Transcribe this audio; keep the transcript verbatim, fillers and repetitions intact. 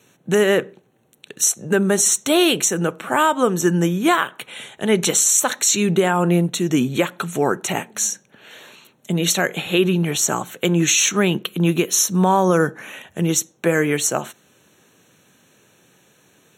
the the mistakes and the problems and the yuck, and it just sucks you down into the yuck vortex. And you start hating yourself, and you shrink, and you get smaller, and you spare yourself.